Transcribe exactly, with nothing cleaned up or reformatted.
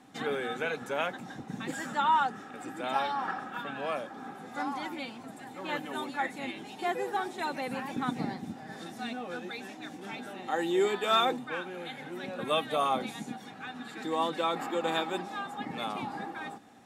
Julie, is that a duck? It's a dog. It's a dog? From what? From Disney. He has his own cartoon. He has his own show, baby. It's a compliment. It's like they're raising their prices. Are you a dog? I love dogs. Do all dogs go to heaven? No.